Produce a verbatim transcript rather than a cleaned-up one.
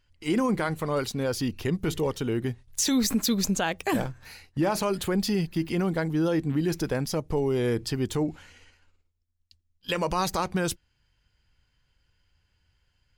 Endnu en gang fornøjelsen af at sige kæmpe stort tillykke. Tusind, tusind tak. Ja. Jeres hold tyve gik endnu en gang videre i Den Vildeste Danser på øh, T V to. Lad mig bare starte med at